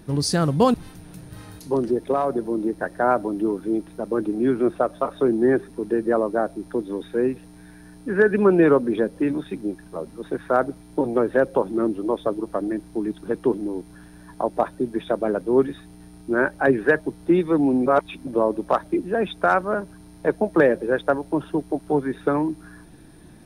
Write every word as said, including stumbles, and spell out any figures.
Luciano, bom dia. Bom dia, Cláudia, bom dia, Cacá, bom dia, ouvintes da Band News. Uma satisfação imensa poder dialogar com todos vocês. Dizer de maneira objetiva o seguinte, Cláudia, você sabe que quando nós retornamos, o nosso agrupamento político retornou ao Partido dos Trabalhadores, né, a executiva municipal do partido já estava é, completa, já estava com sua composição